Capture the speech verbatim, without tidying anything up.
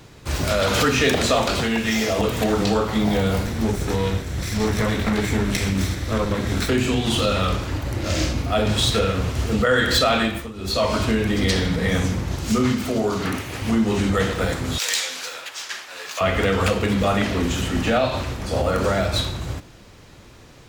Uh, appreciate this opportunity. I look forward to working uh, with the Board of County Commissioners and our elected officials. Uh, uh, I just uh, am very excited for this opportunity, and, and moving forward, we will do great things. And uh, if I could ever help anybody, please just reach out. That's all I ever ask.